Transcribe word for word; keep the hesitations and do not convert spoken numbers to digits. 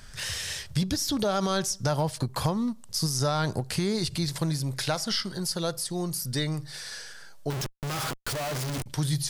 Wie bist du damals darauf gekommen, zu sagen, okay, ich gehe von diesem klassischen Installationsding und mache quasi Position